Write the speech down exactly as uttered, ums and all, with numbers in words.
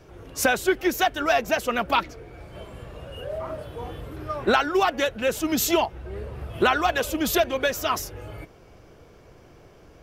C'est sûr que cette loi exerce son impact. La loi de, de soumission, la loi de soumission et d'obéissance,